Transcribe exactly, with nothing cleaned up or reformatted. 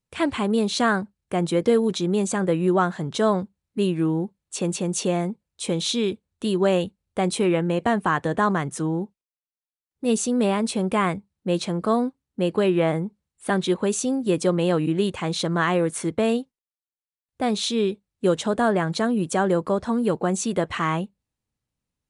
看牌面上，感觉对物质面向的欲望很重，例如钱钱钱、权势、地位，但却仍没办法得到满足。内心没安全感，没成功，没贵人，丧志灰心，也就没有余力谈什么爱而慈悲。但是有抽到两张与交流沟通有关系的牌，